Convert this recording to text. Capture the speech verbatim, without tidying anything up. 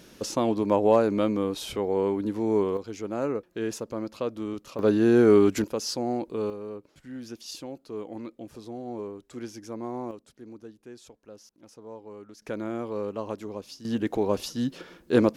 Bassin Audomarois et même sur, euh, au niveau euh, régional. Et ça permettra de travailler euh, d'une façon euh, plus efficiente euh, en, en faisant euh, tous les examens, euh, toutes les modalités sur place, à savoir euh, le scanner, euh, la radiographie, l'échographie et maintenant